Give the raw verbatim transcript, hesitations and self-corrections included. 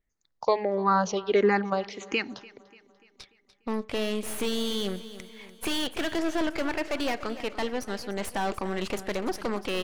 ¿Cómo va a seguir el alma existiendo? Ok, sí. Sí, creo que eso es a lo que me refería con que tal vez no es un estado como en el que esperemos, como que